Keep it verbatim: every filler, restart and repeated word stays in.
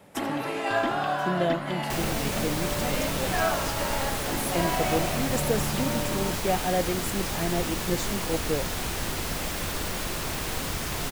Kinder und Jugendliche nicht ausreichend. Eng verbunden ist das Judentum hier allerdings mit einer ethnischen Gruppe.